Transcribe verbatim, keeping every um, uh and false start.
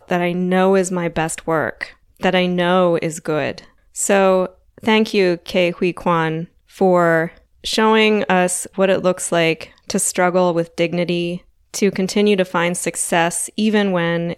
that I know is my best work, that I know is good. So thank you, Ke Huy Quan, for showing us what it looks like to struggle with dignity, to continue to find success even when